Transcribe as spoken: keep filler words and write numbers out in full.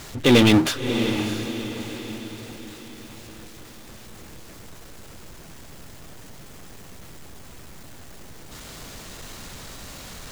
elemento.